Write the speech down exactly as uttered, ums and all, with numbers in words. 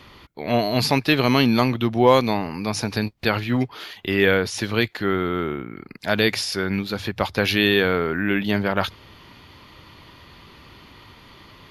on, on sentait vraiment une langue de bois dans, dans cette interview, et euh, c'est vrai que Alex nous a fait partager euh, le lien vers l'article